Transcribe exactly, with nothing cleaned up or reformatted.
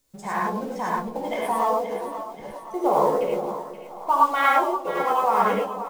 Chả cũng chả cũng không biết tại sao, chết rồi, kiểu hoang mang lắm, kiểu hoa quả đấy.